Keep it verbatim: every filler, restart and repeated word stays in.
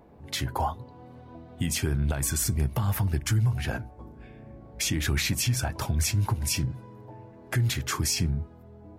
之光，一群来自四面八方的追梦人，携手十七载同心共进，根治初心，